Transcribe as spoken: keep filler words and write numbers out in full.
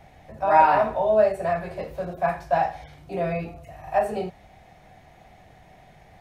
Right. I'm always an advocate for the fact that, you know, as an